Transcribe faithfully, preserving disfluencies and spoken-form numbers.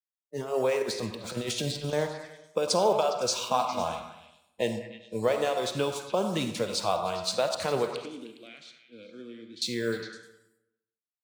in a way. There's some definitions in there, but it's all about this hotline. And right now, there's no funding for this hotline, so that's kind of what killed it last uh, earlier this year.